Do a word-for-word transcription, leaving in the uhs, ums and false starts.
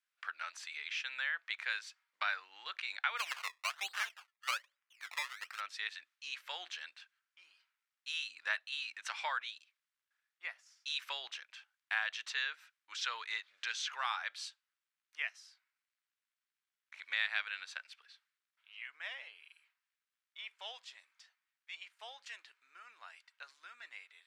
pronunciation there, because by looking, I would almost say effulgent, but because of the pronunciation, effulgent. E. E, that E, it's a hard E. Yes. Effulgent. Adjective, so it describes. Yes. May I have it in a sentence, please? You may. Effulgent. The effulgent moonlight illuminated